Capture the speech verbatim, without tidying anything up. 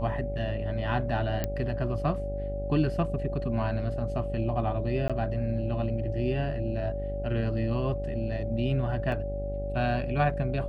واحد يعني عدى على كده كذا صف، كل صف فيه كتب معينة، مثلا صف اللغة العربية، بعدين اللغة الإنجليزية، ال- الرياضيات، الدين، وهكذا. فالواحد كان بياخد